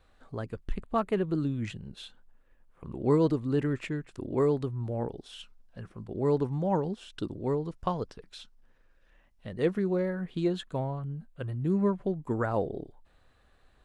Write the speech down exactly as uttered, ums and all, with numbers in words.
like a pickpocket of illusions, from the world of literature to the world of morals, and from the world of morals to the world of politics. And everywhere he has gone, an innumerable growl